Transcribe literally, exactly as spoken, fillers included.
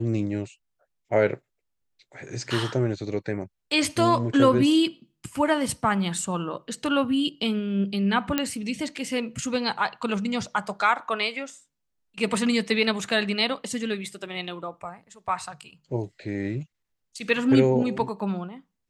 niños. A ver, es que eso también es otro tema. Esto Muchas lo veces, vi fuera de España solo. Esto lo vi en, en Nápoles. Si dices que se suben a- a- con los niños a tocar con ellos y que después el niño te viene a buscar el dinero, eso yo lo he visto también en Europa, ¿eh? Eso pasa aquí. ok, Sí, pero es muy, muy pero poco común, ¿eh?